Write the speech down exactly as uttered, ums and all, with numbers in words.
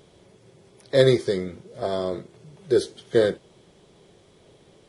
anything um, that's going to